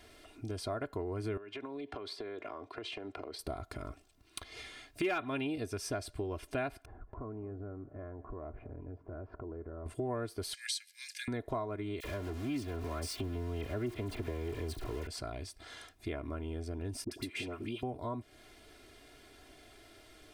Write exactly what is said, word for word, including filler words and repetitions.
This article was originally posted on Christian Post dot com. Fiat money is a cesspool of theft, cronyism, and corruption. It's the escalator of wars, the source of inequality, and the reason why seemingly everything today is politicized. Fiat money is an institution of evil on